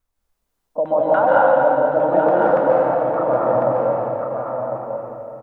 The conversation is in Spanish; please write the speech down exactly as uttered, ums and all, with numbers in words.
Como tal,